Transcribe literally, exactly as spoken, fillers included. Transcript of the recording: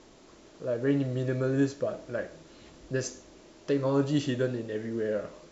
like very minimalist but like there's technology hidden in everywhere ah